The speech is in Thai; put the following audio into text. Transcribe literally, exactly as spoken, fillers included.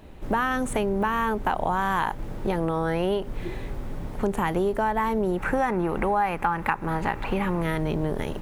บ้างเซ็งบ้างแต่ว่าอย่างน้อยคุณสาลี่ก็ได้มีเพื่อนอยู่ด้วยตอนกลับมาจากที่ทำงานเหนื่อย